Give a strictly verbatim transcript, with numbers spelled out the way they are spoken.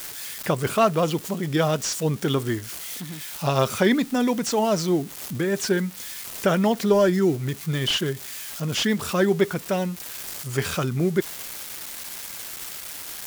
קו אחד, ואז הוא כבר הגיע עד צפון תל אביב. החיים התנהלו בצורה הזו. בעצם טענות לא היו, מפני שאנשים חיו בקטן וחלמו בקטן.